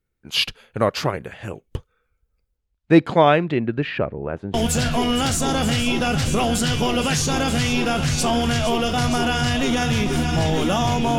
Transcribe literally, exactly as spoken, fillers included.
and are trying to help. They climbed into the shuttle as instructed.